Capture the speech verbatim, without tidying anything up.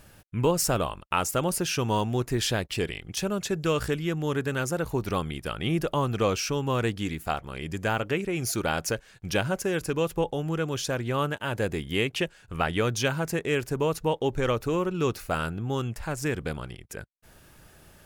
با سلام، از تماس شما متشکریم. چنانچه داخلی مورد نظر خود را می‌دانید، آن را شماره گیری فرمایید. در غیر این صورت، جهت ارتباط با امور مشتریان عدد یک و یا جهت ارتباط با اپراتور لطفاً منتظر بمانید.